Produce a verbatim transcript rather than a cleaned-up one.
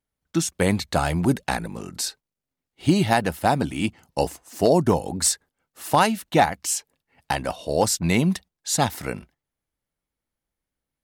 to spend time with animals. He had a family of four dogs, five cats, and a horse named Saffron.